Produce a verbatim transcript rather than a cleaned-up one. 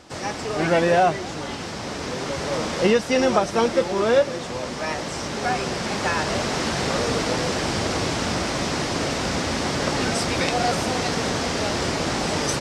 En realidad. Ellos tienen bastante poder.